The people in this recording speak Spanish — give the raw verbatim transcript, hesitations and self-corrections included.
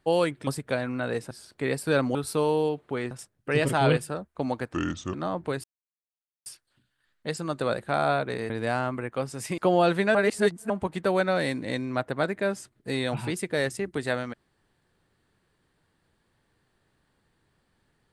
o incluso música en una de esas. Quería estudiar música, pues, pero ya Súper cool. sabes, ¿no? Como que te dice, no, pues, eso no te va a dejar, eh, de hambre, cosas así. Como al final soy un poquito bueno en, en matemáticas y en Ajá. física y así, pues ya me